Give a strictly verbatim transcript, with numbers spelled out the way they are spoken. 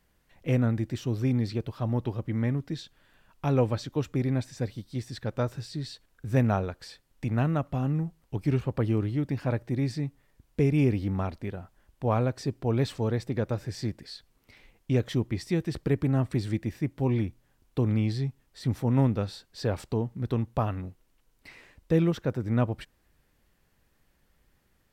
έναντι της οδύνης για το χαμό του αγαπημένου της, αλλά ο βασικός πυρήνας της αρχικής της κατάθεσης δεν άλλαξε. Την Άννα Πάνου, ο κύριος Παπαγεωργίου την χαρακτηρίζει περίεργη μάρτυρα, που άλλαξε πολλές φορές την κατάθεσή της. Η αξιοπιστία της πρέπει να αμφισβητηθεί πολύ, τονίζει, συμφωνώντας σε αυτό με τον Πάνου. Τέλος, κατά την άποψη